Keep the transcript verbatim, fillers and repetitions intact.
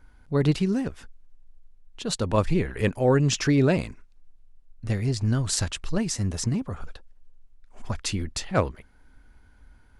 Where did he live? Just above here, in Orange Tree Lane. There is no such place in this neighborhood. What do you tell me?